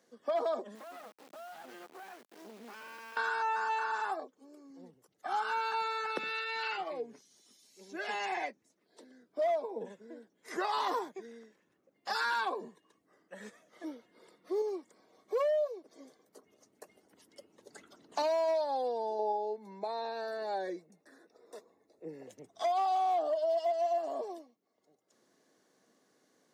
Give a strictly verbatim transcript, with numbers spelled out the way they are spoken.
Oh! Oh! Shit! Oh! God! Ow! Oh my! Oh!